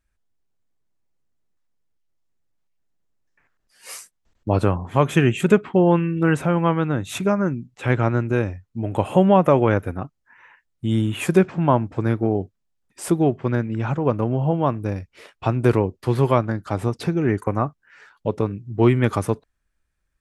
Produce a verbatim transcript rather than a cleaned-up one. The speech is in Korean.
맞아. 확실히 휴대폰을 사용하면은 시간은 잘 가는데 뭔가 허무하다고 해야 되나? 이 휴대폰만 보내고 쓰고 보낸 이 하루가 너무 허무한데 반대로 도서관에 가서 책을 읽거나 어떤 모임에 가서